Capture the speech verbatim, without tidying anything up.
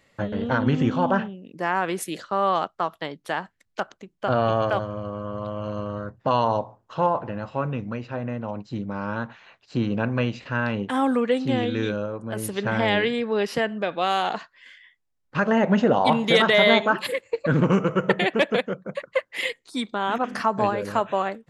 ใช่อือ่ามีสี่ข้อป่ะมจ้ามีสี่ข้อตอบไหนจ๊ะตอกติ๊กตอเอ่กติ๊กตอกอตอบข้อเดี๋ยวนะข้อหนึ่งไม่ใช่แน่นอนขี่ม้าขี่นั้นไม่ใช่อ้าวรู้ได้ไงขี่เรือไม่อาจจะเป็นใช่แฮร์รี่เวอร์ชันแบบว่าภาคแรกไม่ใช่เหรออินเดีใช่ป่ะยแดง ภาคแรกป่ะ ขี่ม้าแบบคาว บอยไม่ใช่ละคาวบอย